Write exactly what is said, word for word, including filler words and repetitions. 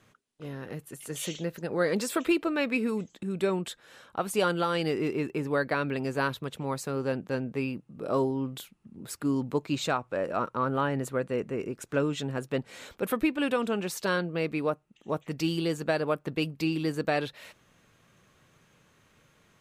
Yeah, it's it's a significant worry. And just for people maybe who who don't, obviously online is, is where gambling is at much more so than, than the old school bookie shop. Uh, online is where the, the explosion has been. But for people who don't understand maybe what, what the deal is about it, what the big deal is about it,